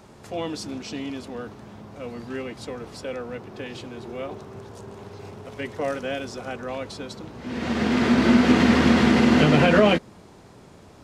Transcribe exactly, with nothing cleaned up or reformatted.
Performance of the machine is where uh, we've really sort of set our reputation as well. A big part of that is the hydraulic system. Now the hydraulic